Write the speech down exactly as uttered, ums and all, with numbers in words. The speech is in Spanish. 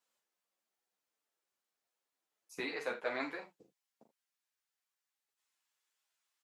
Sí, exactamente.